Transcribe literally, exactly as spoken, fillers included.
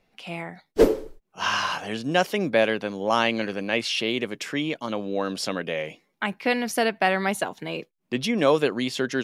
care. Ah, there's nothing better than lying under the nice shade of a tree on a warm summer day. I couldn't have said it better myself, Nate. Did you know that researchers